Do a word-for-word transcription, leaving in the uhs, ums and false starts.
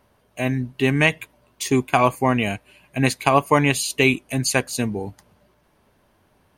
Endemic to California, and is California's state insect symbol.